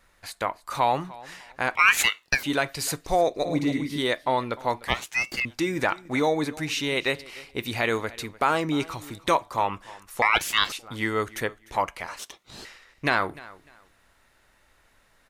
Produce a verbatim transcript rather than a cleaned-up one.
dot com. Uh, if you'd like to support what we do here on the podcast, do that. We always appreciate it if you head over to buymeacoffee.com forward slash Eurotrip podcast. Now,